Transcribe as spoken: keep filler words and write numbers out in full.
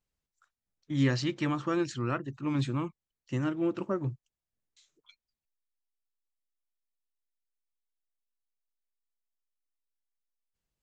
Y así, ¿qué más juega en el celular? Ya que lo mencionó. ¿Tiene algún otro juego?